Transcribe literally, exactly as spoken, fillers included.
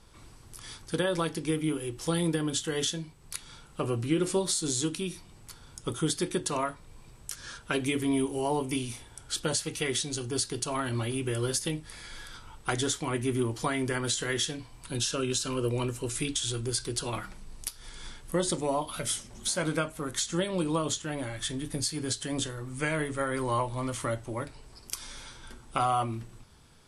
Today I'd like to give you a playing demonstration of a beautiful Suzuki acoustic guitar. I've given you all of the specifications of this guitar in my eBay listing. I just want to give you a playing demonstration and show you some of the wonderful features of this guitar. First of all, I've set it up for extremely low string action. You can see the strings are very, very low on the fretboard. Um,